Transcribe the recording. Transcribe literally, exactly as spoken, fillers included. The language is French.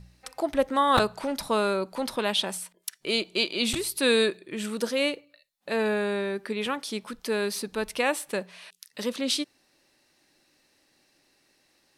complètement euh, contre, euh, contre la chasse. Et, et, et juste, euh, je voudrais euh, que les gens qui écoutent euh, ce podcast réfléchissent.